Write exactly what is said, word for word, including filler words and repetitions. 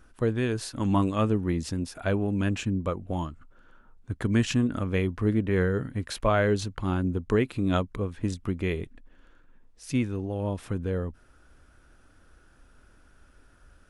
For this, among other reasons, I will mention but one. The commission of a brigadier expires upon the breaking up of his brigade. See the law for their